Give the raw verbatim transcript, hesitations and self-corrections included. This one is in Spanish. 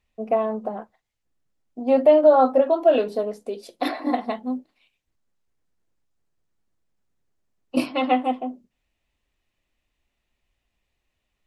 Me encanta. Yo tengo, creo que un peluche de Stitch.